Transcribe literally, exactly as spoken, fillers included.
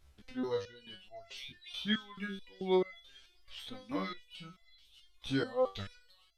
Приложение творческих сил Листулова становится театр.